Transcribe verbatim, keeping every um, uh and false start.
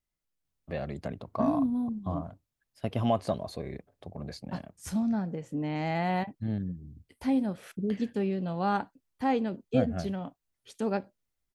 で歩いたりとうか、んうんうん。はい。最近ハマってたのはそういうところですね。あ、そうなんですね。うん。タイの古着というのは、タイのはいはい。現地の人が